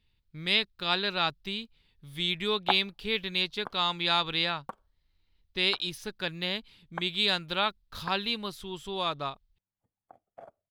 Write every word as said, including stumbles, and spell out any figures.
में कल्ल राती वीडियो गेम खेढने च कामयाब रेहा ते इस कन्नै मिगी अंदरा खाल्ली मसूस होआ दा।